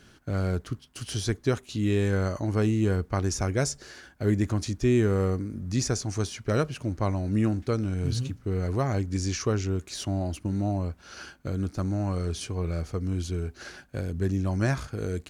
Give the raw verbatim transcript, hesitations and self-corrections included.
euh, tout, tout ce secteur qui est euh, envahi euh, par les sargasses, avec des quantités euh, dix à cent fois supérieures, puisqu'on parle en millions de tonnes, euh, mm-hmm. ce qu'il peut avoir, avec des échouages qui sont en ce moment, euh, euh, notamment euh, sur la fameuse euh, Belle-Île-en-Mer, euh,